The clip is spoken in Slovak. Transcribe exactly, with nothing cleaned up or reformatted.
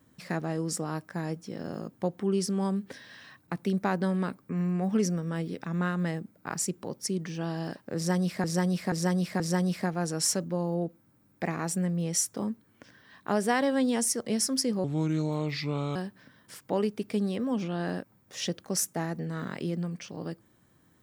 nechávajú zlákať populizmom. A tým pádom mohli sme mať a máme asi pocit, že zanechá, zanechá, zanechá, zanecháva za sebou prázdne miesto. Ale zároveň ja, si, ja som si hovorila, že v politike nemôže všetko stáť na jednom človeku.